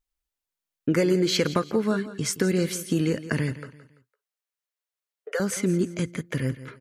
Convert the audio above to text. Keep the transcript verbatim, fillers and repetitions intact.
Галина Щербакова. История в стиле рэп. Дался мне этот рэп.